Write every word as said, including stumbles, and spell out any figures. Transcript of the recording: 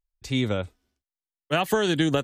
Tiva. Without further ado, let's